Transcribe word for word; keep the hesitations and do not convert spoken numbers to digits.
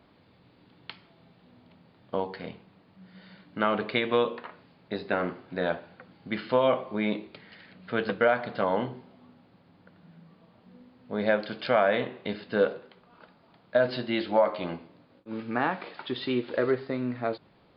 Okay, now the cable is done there. Before we put the bracket on, we have to try if the L C D is working. Mac to see if everything has